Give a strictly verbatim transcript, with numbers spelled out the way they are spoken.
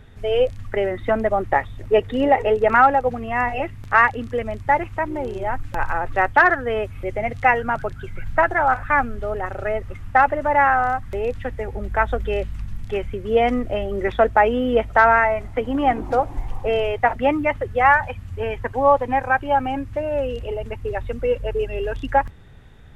de prevención de contagio. Y aquí la, el llamado a la comunidad es a implementar estas medidas, a, a tratar de, de tener calma, porque se está trabajando, la red está preparada. De hecho, este es un caso que, que si bien eh, ingresó al país y estaba en seguimiento, eh, también ya, ya eh, se pudo tener rápidamente en la investigación epidemiológica